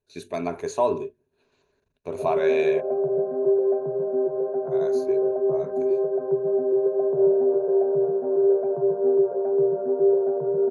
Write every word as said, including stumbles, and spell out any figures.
si spende anche soldi per fare... Eh sì, infatti.